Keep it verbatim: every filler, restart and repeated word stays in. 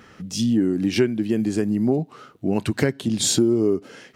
dit euh, les jeunes deviennent des animaux, ou en tout cas qu'ils se, euh,